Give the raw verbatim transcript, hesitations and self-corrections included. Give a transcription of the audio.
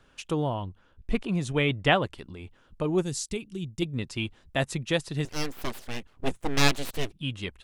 along, picking his way delicately, but with a stately dignity that suggested his ancestry with the majesty of Egypt.